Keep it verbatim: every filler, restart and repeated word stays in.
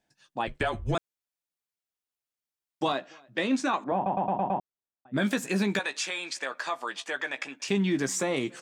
Like that one. But Bane's not wrong. Memphis isn't going to change their coverage. They're going to continue to say